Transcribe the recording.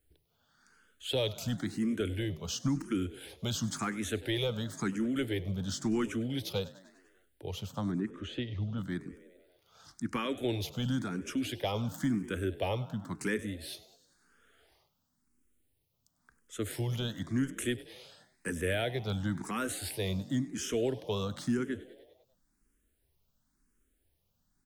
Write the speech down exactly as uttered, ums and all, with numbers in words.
Så et klip af hende, der løb og snublede, mens hun trak Isabella væk fra julevætten ved det store juletræ, bortset fra, at man ikke kunne se julevætten. I baggrunden spillede der en tusse gammel film, der hed Bambi på glatis. Så fulgte et nyt klip af Lærke, der løb rædselsslagen ind i Sortebrødre Kirke.